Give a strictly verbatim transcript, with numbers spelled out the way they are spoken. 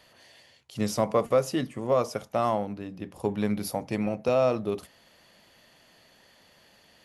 qui ne sont pas faciles, tu vois. Certains ont des, des problèmes de santé mentale, d'autres